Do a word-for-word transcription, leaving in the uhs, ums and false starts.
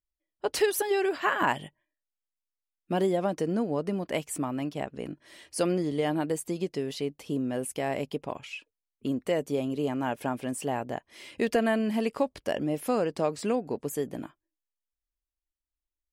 Vad tusan gör du här? Maria var inte nådig mot exmannen Kevin, som nyligen hade stigit ur sitt himmelska ekipage. Inte ett gäng renar framför en släde, utan en helikopter med företagslogo på sidorna.